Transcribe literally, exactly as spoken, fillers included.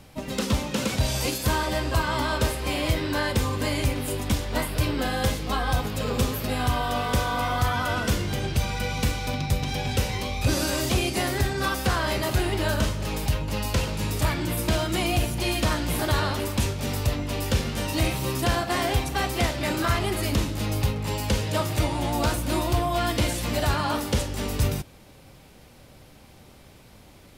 Ich zahle in bar, was immer du willst, was immer ich brauch, tu's mir an. Königin auf deiner Bühne, tanz für mich die ganze Nacht. Lichterwelt verklärt mir meinen Sinn, doch du hast nur an dich gedacht.